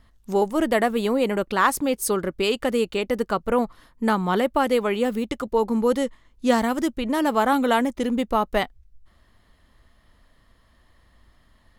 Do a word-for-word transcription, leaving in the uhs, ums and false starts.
ஒவ்வொரு தடவையும் என்னோட கிளாஸ்மேட்ஸ் சொல்ற பேய் கதைய கேட்டதுக்கு அப்புறம், நான் மலைப்பாதை வழியா வீட்டுக்கு போகும்போது யாராவது பின்னால வராங்களான்னு திரும்பி பாப்பேன்.